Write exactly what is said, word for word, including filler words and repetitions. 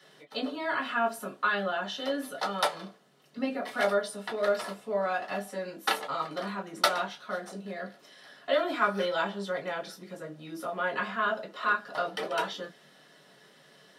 In here I have some eyelashes, um, Makeup Forever, Sephora, Sephora, Essence, um, then I have these lash cards in here. I don't really have many lashes right now just because I've used all mine. I have a pack of the lashes.